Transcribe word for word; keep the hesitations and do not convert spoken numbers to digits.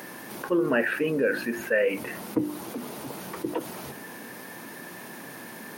Pull my fingers, he said.